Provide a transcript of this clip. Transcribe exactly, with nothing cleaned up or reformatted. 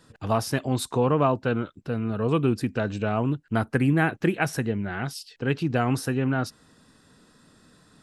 A vlastne on skóroval ten, ten rozhodujúci touchdown na tri a sedemnásť, tretí down sedemnásť.